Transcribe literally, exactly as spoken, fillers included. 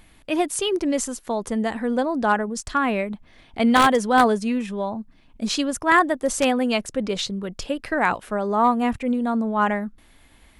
It had seemed to Missus Fulton that her little daughter was tired, and not as well as usual, and she was glad that the sailing expedition would take her out for a long afternoon on the water.